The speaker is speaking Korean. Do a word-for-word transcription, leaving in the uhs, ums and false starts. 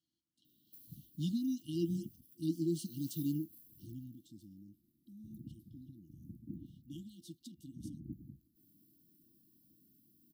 이거를 알고 이것이 알아차린 안영복 선생님은 또 결정을 합니다. 내가 직접 들어가서